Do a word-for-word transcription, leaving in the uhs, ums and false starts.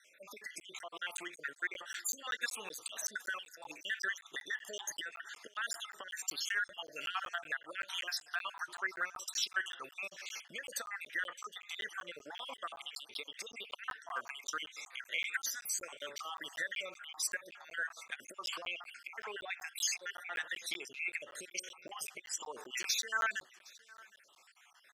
Last week in the video, seemed like this one was just and found for the injury. They get pulled together. The last two fights to share Maldonado and that run yes out for three rounds to share the win. Minotaur and Garrett Pritchett gave him the wrong about P J. Didn't get back our victory. And since then, they're dropping heavy on the stepping on her that first round. I really like that straight on. I think he is making a push. Wants to be slow. Sharon.